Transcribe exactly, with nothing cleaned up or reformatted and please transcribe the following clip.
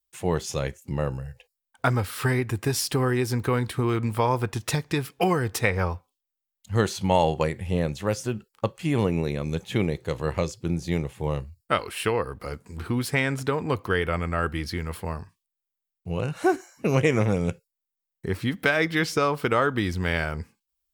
Forsyth murmured. I'm afraid that this story isn't going to involve a detective or a tale. Her small white hands rested appealingly on the tunic of her husband's uniform. Oh, sure, but whose hands don't look great on an Arby's uniform? What? Wait a minute. If you've bagged yourself at Arby's, man,